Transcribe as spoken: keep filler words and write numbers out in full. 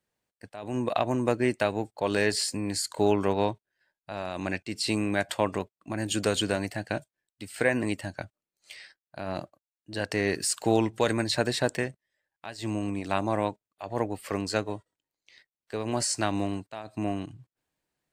Tabun abun bagai tabuk college ni school rogo uh, mane teaching method rok mane juda juda ngi thaka different ngi thaka uh, jate school poriman sate sate ajimungni lama rok aborok bo phwrwngjago kwbangma swnamung takmung